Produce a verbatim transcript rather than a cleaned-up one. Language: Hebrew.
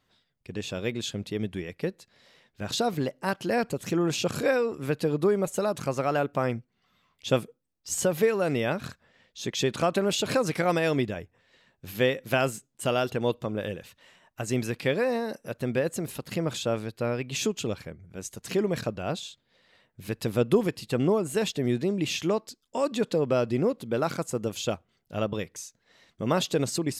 כדי שהרגל שלכם תהיה מדויקת, ועכשיו לאט לאט תתחילו לשחרר, ותרדו עם הסלט חזרה לאלפיים. עכשיו, סביר להניח, שכשהתחלתם לשחרר זה קרה מהר מדי, ו- ואז צללתם עוד פעם לאלף. אז אם זה קרה, אתם בעצם מפתחים עכשיו את הרגישות שלכם, ואז תתחילו מחדש, ותוודאו ותתאמנו על זה שאתם יודעים לשלוט עוד יותר בעדינות בלחץ הדוושה, על הברקס. ממש תנסו